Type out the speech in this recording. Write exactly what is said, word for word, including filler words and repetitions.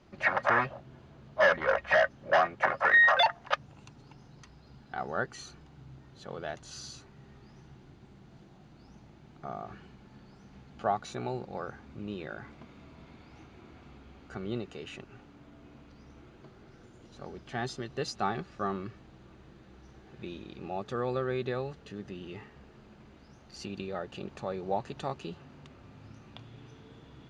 two three. Audio check. one, two, three. That works. So that's uh, proximal or near communication. So we transmit this time from the Motorola radio to the C D R King Toy walkie-talkie.